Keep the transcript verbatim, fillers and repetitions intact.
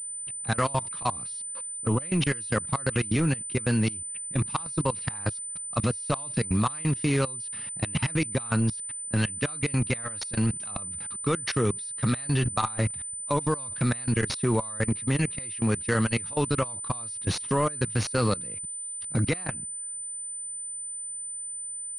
at all costs. The Rangers are part of a unit given the impossible task of assaulting minefields and heavy guns and a dug-in garrison of good troops commanded by overall commanders who are in communication with Germany, hold at all costs, destroy the facility. Again,